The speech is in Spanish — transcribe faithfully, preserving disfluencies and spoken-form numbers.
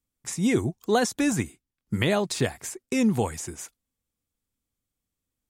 You less busy. Mail checks, invoices,